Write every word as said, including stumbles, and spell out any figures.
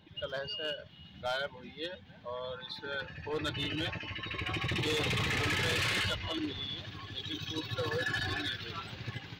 कलह से गायब हुई है और इस खो नदी में ये चप्पल मिली है, लेकिन टूटते हुए नहीं मिली।